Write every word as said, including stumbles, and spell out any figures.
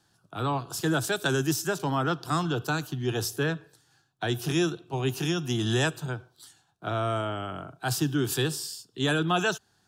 Alors, ce qu'elle a fait, elle a décidé à ce moment-là de prendre le temps qui lui restait à écrire, pour écrire des lettres euh, à ses deux fils. Et elle a demandé à